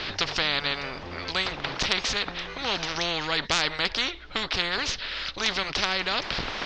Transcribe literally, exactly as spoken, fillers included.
the fan and Link takes it. We'll roll right by Mickey. Who cares? Leave him tied up.